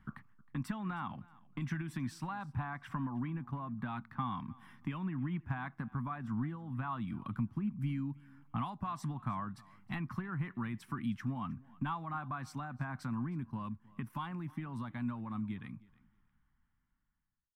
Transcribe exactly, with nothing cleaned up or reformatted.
Until now, introducing Slab Packs from arena club dot com, the only repack that provides real value, a complete view on all possible cards, and clear hit rates for each one. Now when I buy Slab Packs on Arena Club, it finally feels like I know what I'm getting.